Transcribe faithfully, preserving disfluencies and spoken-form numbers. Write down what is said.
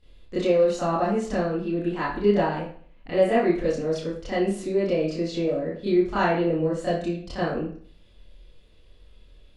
The jailer saw by his tone he would be happy to die, and as every prisoner was worth ten sous a day to his jailer, he replied in a more subdued tone,